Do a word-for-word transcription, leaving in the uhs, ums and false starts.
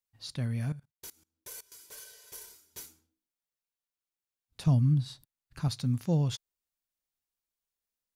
stereo. Tom's custom four